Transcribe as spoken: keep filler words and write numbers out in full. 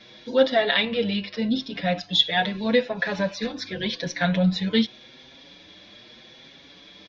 Das Urteil eingelegte Nichtigkeitsbeschwerde wurde vom Kassationsgericht des Kantons Zürich